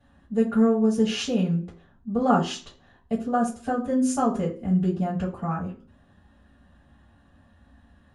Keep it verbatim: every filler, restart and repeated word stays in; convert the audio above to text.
The girl was ashamed, blushed, at last felt insulted, and began to cry.